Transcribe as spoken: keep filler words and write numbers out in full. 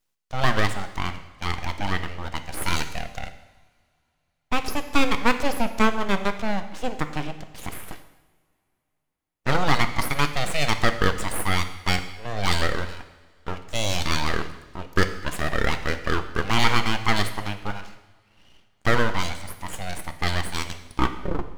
tulevaisuuteen ja, ja tällainen muutenkin selkeytyy. Eikö sitten näkyisi tämmöinen näkyy hintakehityksessä? Mä luulen, että se näkyy siinä tapauksessa, että muualla on Kiinalla on pikkusen läpi. Meillähän on tällaista niin kuin taloudellisesta syystä tällaisia